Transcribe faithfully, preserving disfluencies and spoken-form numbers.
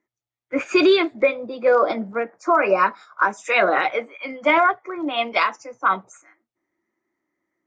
The city of Bendigo in Victoria, Australia is indirectly named after Thompson.